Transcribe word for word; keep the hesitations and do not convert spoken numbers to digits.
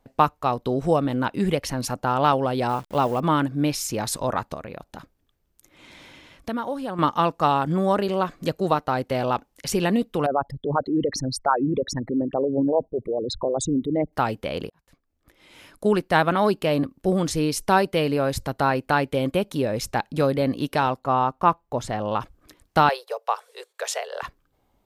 pakkautuu huomenna yhdeksänsataa laulajaa laulamaan Messias-oratoriota. Tämä ohjelma alkaa nuorilla ja kuvataiteella, sillä nyt tulevat tuhatyhdeksänsataayhdeksänkymmentäluvun loppupuoliskolla syntyneet taiteilijat. Kuulitte aivan oikein, puhun siis taiteilijoista tai taiteen tekijöistä, joiden ikä alkaa kakkosella tai jopa ykkösellä.